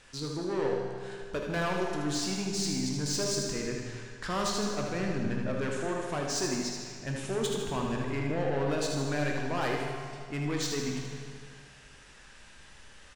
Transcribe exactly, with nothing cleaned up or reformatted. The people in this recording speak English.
of the world. But now that the receding seas necessitated constant abandonment of their fortified cities and forced upon them a more or less nomadic life in which they became